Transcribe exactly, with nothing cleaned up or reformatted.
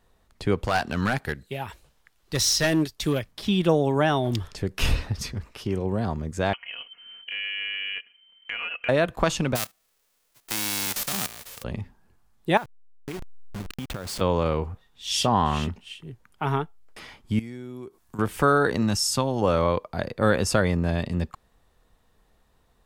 to a platinum record. Yeah. Descend to a Ketel realm. To a, to a Ketel realm, exactly. I had a question about the song, actually. Yeah. The guitar solo song. Uh-huh. You refer in the solo, or sorry, in the in the